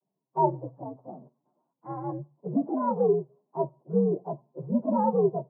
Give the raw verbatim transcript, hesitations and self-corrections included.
as the Satan. And he can always, as we, as he can always